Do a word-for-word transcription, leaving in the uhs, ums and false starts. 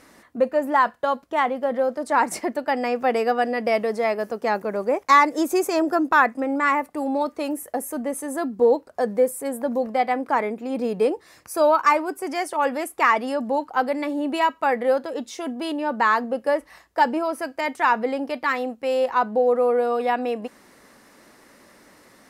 Because laptop carry कर रहे हो तो चार्जर तो करना ही पड़ेगा, वरना डेड हो जाएगा तो क्या करोगे। एंड इसी सेम कंपार्टमेंट में I have to more things. So this is a book, this is the book that I am currently reading. So I would suggest always carry a book. अगर नहीं भी आप पढ़ रहे हो तो it should be in your bag, because कभी हो सकता है ट्रैवलिंग के टाइम पे आप बोर हो रहे हो या मे बी